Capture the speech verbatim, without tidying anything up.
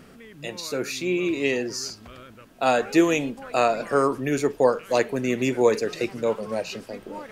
and so she is uh, doing uh, her news report like when the Amoeboids are taking over and Ratchet and Clank.